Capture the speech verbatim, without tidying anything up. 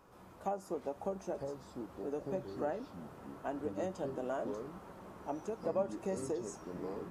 cancelled the contract cancelled the with the peg prime and re-entered the land. I'm talking about cases